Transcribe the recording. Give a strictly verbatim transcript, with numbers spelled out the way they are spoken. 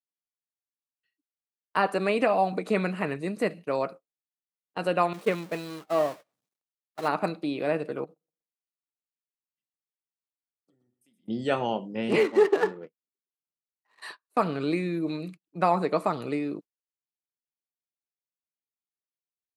อาจจะไม่ดองไปเค็มมันหั่นน้ำจิ้มเจ็ดรสอาจจะดองเค็มเป็นเอ่อปลาร้าพันปีก็ได้ใครจะไปรู้ นี่ยอมแน่บอกเลย ฝังลืม ดองเสร็จก็ฝังลืม